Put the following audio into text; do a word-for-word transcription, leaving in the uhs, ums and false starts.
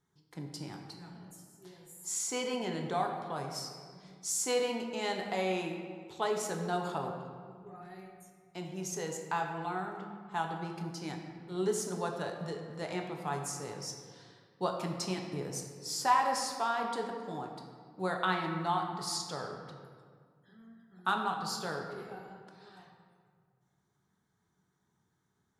content. Sitting in a dark place, sitting in a place of no hope. Right. And he says, I've learned how to be content. Listen to what the, the, the Amplified says, what content is. Satisfied to the point where I am not disturbed. I'm not disturbed.